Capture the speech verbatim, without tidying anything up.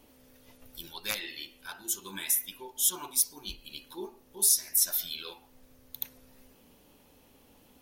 I modelli ad uso domestico sono disponibili con o senza filo.